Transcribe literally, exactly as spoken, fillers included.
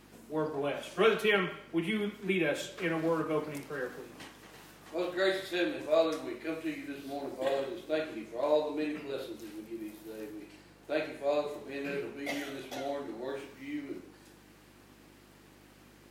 we're blessed. Brother Tim, would you lead us in a word of opening prayer, please? Most gracious Heavenly Father, we come to you this morning, Father, just thanking you for all the many blessings that we give you today. We thank you, Father, for being able to be here this morning to worship you and